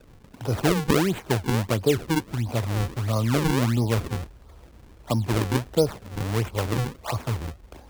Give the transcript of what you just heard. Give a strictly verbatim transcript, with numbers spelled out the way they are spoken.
De ser un país que competeixi internacionalment en innovació, amb projectes de més valor afegit.